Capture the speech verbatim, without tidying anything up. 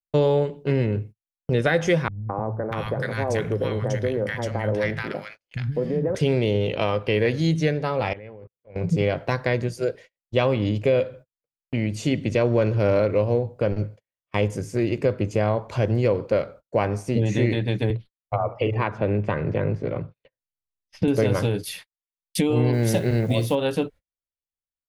哦，嗯，你再去好好跟他讲的话，我觉得应该就没有太大的问题了。我觉得这样听你呃给的意见到来呢，我总结了大概就是要以一个语气比较温和，然后跟孩子是一个比较朋友的关系对对对去对对，呃陪他成长这样子了，是对吗？是是，就嗯像嗯，我你说的是